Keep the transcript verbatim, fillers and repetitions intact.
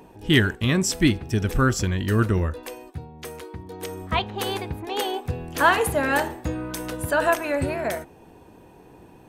Hear and speak to the person at your door. Hi, Kate, it's me. Hi, Sarah. So happy you're here.